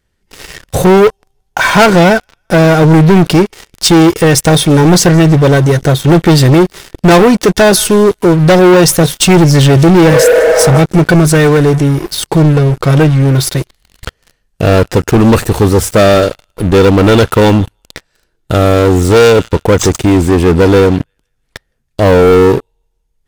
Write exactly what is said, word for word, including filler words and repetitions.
خو هغه اوریدونکو چې تاسو نامه سره نه دی بلد یا تاسو نه پیژنئ نو هغوی ته تاسو دغه ووایئ تاسو چیرې زیږېدلي یاست سبق مو کومه ځای ویلی دی سکول او کالج یونیورسټۍ تر ټولو مخکې خو زه ستا ډېره مننه کوم زه په کوټه کې زیږېدلی یم او